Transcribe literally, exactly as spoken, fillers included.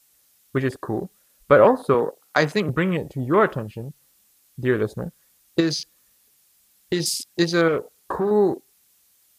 which is cool. But also, I think bringing it to your attention, dear listener, is is is a cool